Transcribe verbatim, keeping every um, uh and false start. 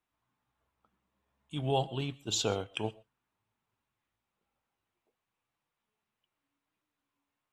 He won't leave the circle.